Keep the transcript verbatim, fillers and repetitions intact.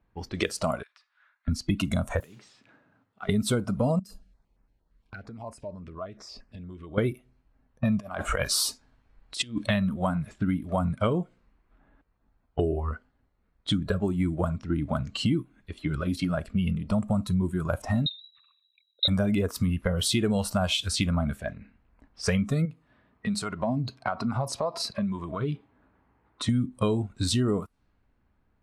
to get started. And speaking of headaches, I insert the bond, atom hotspot on the right, and move away. And then I press two N one three one zero or two W one three one Q if you're lazy like me and you don't want to move your left hand. And that gets me paracetamol slash acetaminophen. Same thing, insert a bond, atom hotspot, and move away. two zero zero